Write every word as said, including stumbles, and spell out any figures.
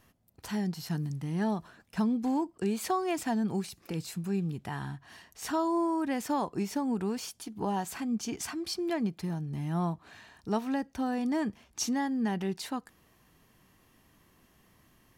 사연 주셨는데요. 경북 의성에 사는 오십 대 주부입니다. 서울에서 의성으로 시집와 산 지 삼십 년이 되었네요. 러브레터에는 지난 날을 추억